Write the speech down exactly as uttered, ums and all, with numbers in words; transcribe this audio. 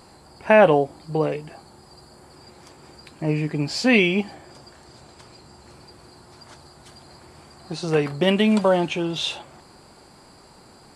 paddle blade. As you can see, this is a Bending Branches